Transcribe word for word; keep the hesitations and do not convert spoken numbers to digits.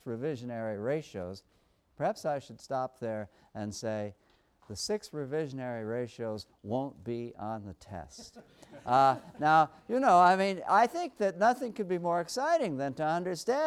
revisionary ratios, perhaps I should stop there and say the six revisionary ratios won't be on the test. uh, now, you know, I mean, I think that nothing could be more exciting than to understand